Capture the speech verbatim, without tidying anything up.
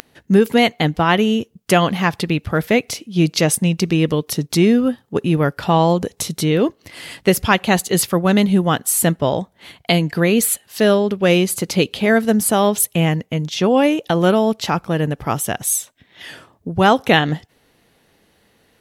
Movement and body don't have to be perfect. You just need to be able to do what you are called to do. This podcast is for women who want simple and grace-filled ways to take care of themselves and enjoy a little chocolate in the process. Welcome.